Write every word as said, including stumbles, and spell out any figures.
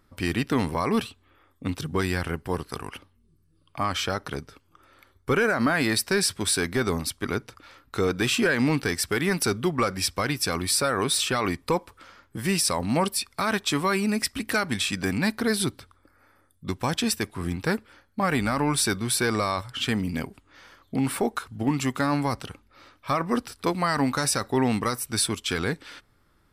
Pierit în valuri? Întrebă iar reporterul. Așa cred. Părerea mea este, spuse Gideon Spilett, că, deși ai multă experiență, dubla dispariția lui Cyrus și a lui Top, vii sau morți, are ceva inexplicabil și de necrezut. După aceste cuvinte, marinarul se duse la șemineu. Un foc bun juca în vatră. Harbert tocmai aruncase acolo un braț de surcele